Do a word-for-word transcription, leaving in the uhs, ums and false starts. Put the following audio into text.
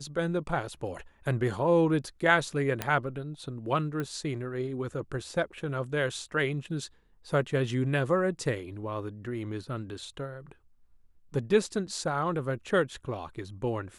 has been the passport, and behold its ghastly inhabitants and wondrous scenery with a perception of their strangeness such as you never attain while the dream is undisturbed. The distant sound of a church clock is borne